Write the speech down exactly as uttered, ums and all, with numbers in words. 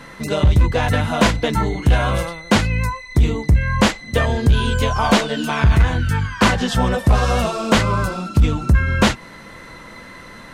Girl, you got a husband who loves you. Don't need you all in mine. I just wanna fuck you.